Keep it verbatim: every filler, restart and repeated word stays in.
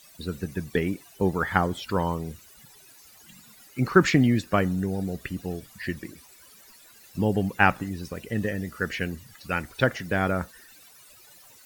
of the debate over how strong encryption used by normal people should be. Mobile app that uses like end-to-end encryption designed to protect your data.